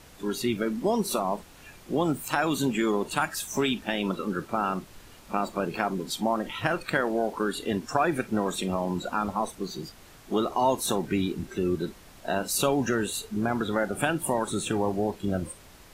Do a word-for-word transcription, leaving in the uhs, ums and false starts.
to receive a once-off one thousand euro tax-free payment under a plan passed by the Cabinet this morning. Healthcare workers in private nursing homes and hospices will also be included. Uh, soldiers, members of our defence forces who are working on